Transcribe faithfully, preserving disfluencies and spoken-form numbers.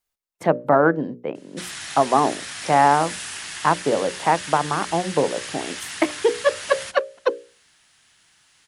to burden things alone. Child, I feel attacked by my own bullet points.